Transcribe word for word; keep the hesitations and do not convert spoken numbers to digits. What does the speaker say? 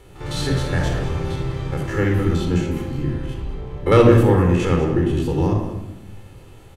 Six astronauts have trained for this mission for years, well before any shuttle reaches the launch.